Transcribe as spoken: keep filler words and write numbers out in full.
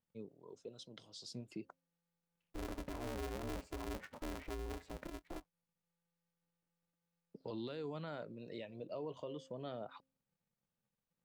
وفي ناس متخصصين فيه. والله وانا من يعني من الاول خالص وانا